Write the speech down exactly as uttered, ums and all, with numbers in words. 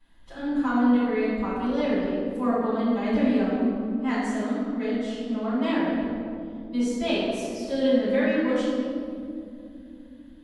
uncommon degree of popularity for a woman neither young, handsome, rich, nor married. Miss Bates stood in the very bushes